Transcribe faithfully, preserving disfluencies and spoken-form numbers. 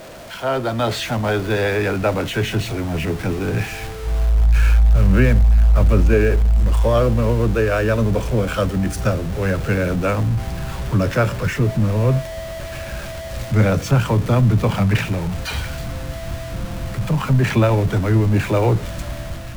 אחד אנס שם איזה ילדה בת שש עשרה, משהו כזה. אתה מבין? אבל זה מכוער מאוד, היה לנו בחור אחד, הוא נפטר, הוא היה פרא אדם. הוא לקח פשוט מאוד ורצח אותם בתוך המכלאות. בתוך המכלאות, הם היו במכלאות.